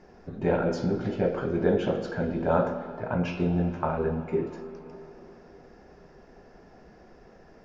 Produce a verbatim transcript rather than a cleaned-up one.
der als möglicher Präsidentschaftskandidat der anstehenden Wahlen gilt.